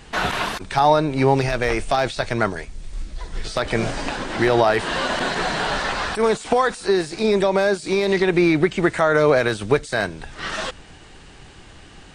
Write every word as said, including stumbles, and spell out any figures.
Colin, you only have a five-second memory. Just like in real life. Doing sports is Ian Gomez. Ian, you're going to be Ricky Ricardo at his wit's end.